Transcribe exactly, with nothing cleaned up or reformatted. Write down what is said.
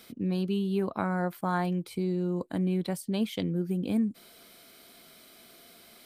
Maybe you are flying to a new destination, moving in.